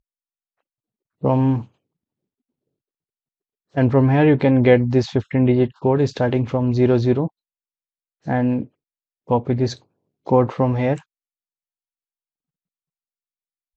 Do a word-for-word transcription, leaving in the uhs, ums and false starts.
from and from here you can get this fifteen digit code starting from zero zero and copy this code from here